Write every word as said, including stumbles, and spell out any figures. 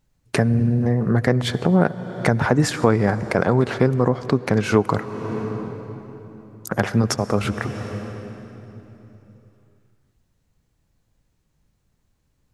كان ما كانش طبعا، كان حديث شوية يعني. كان أول فيلم روحته كان الجوكر ألفين وتسعتاشر.